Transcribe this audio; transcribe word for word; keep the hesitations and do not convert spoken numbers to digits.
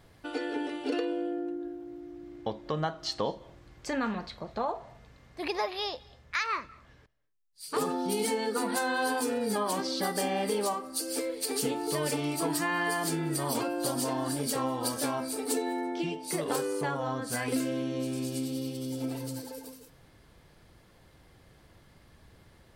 夫ナッチと妻もちこと時々お昼ご飯のおしゃべりを一人ご飯のお供にどうぞ聞くお惣菜。